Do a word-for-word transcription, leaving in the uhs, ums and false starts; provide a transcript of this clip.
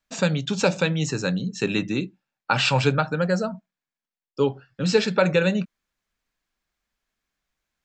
famille, toute sa famille et ses amis, c'est de l'aider à changer de marque de magasin. Donc, même s'il n'achète pas le galvanique,